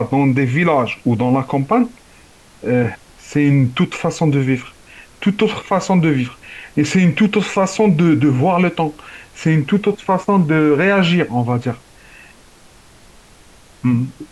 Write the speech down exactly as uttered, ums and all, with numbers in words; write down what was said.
dans des villages ou dans la campagne, euh, c'est une toute façon de vivre. Toute autre façon de vivre. Et c'est une toute autre façon de, de voir le temps. C'est une toute autre façon de réagir, on va dire. Mhm.